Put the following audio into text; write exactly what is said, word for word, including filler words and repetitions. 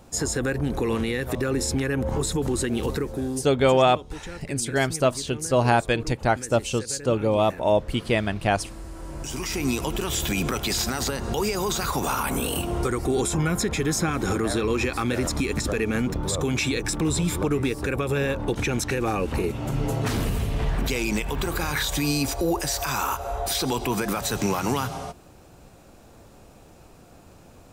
se severní kolonie vydali směrem k osvobození otroků. Still go up. Instagram stuff should still happen. TikTok stuff should still go up. All P K M and cast. Zrušení otroctví proti snaze o jeho zachování. V roku osmnáct set šedesát hrozilo, že americký experiment skončí explozí v podobě krvavé občanské války. Dějiny otrokářství v U S A v sobotu ve dvacet nula nula